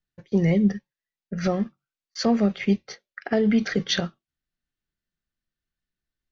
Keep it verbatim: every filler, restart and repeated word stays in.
Pinède, vingt, cent vingt-huit Albitreccia